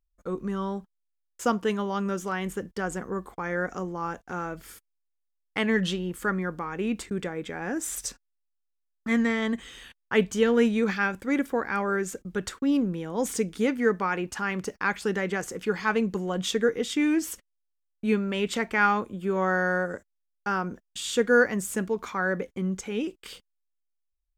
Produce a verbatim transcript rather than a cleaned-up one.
oatmeal, something along those lines that doesn't require a lot of energy from your body to digest. And then ideally you have three to four hours between meals to give your body time to actually digest. If you're having blood sugar issues, you may check out your um, sugar and simple carb intake.